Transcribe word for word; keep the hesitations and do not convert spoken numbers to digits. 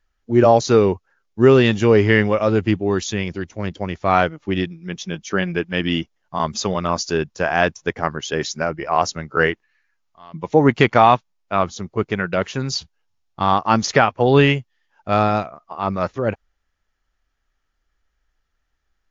we'd also really enjoy hearing what other people were seeing through twenty twenty-five. If we didn't mention a trend that maybe um, someone else did to add to the conversation, that would be awesome and great. Um, before we kick off, uh, some quick introductions. Uh, I'm Scott Pulley. Uh, I'm a threat